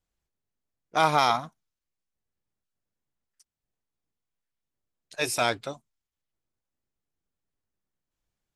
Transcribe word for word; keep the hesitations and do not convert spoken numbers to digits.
Ajá, exacto.